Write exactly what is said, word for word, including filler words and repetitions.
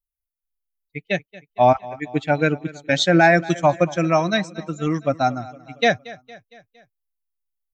ठीक है। और अभी कुछ अगर कुछ स्पेशल आया, कुछ ऑफर चल रहा हो ना इस पे तो जरूर बताना, ठीक है।